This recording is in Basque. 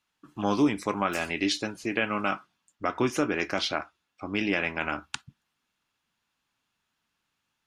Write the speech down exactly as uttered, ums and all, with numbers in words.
Modu informalean iristen ziren hona, bakoitza bere kasa, familiarengana.